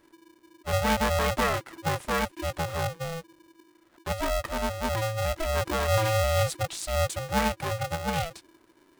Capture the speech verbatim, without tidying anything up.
which seemed to break under the weight.